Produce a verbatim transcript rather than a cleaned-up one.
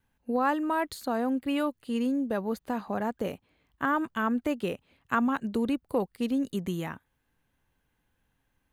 Walmart ᱥᱵᱚᱭᱝᱠᱨᱤᱭᱚ ᱠᱤᱨᱤᱧ ᱵᱮᱵᱥᱛᱷᱟ ᱦᱚᱨᱟᱛᱮ ᱟᱢ ᱟᱢᱛᱮᱜᱮ ᱟᱢᱟᱜ ᱫᱩᱨᱤᱵ ᱠᱚ ᱠᱤᱨᱤᱧ ᱤᱫᱤᱭᱟ ᱾